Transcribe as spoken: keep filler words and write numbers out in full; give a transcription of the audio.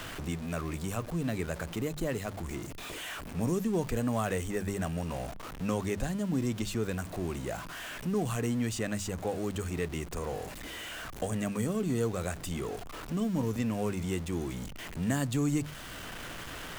na rurigi hakuhi na githaka kiria kiari hakuhi. Muruthi wokera no warehire thina muno no githanya mwiri ingi ciothe na kuria no hari inywe ciana ciakwa unjohire nditoro. O nyamu yorio yaugaga tio no muruthi no oririe njui na njui